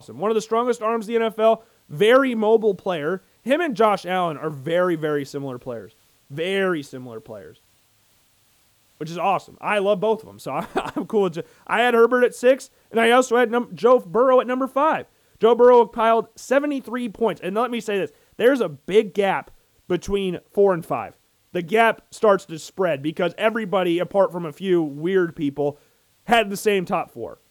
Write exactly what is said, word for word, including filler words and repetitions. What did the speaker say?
One of the strongest arms in the N F L, very mobile player. Him and Josh Allen are very, very similar players. Very similar players. Which is awesome. I love both of them, so I'm cool with it. I had Herbert at six, and I also had num- Joe Burrow at number five. Joe Burrow piled seventy-three points. And let me say this. There's a big gap between four and five. The gap starts to spread because everybody, apart from a few weird people, had the same top four.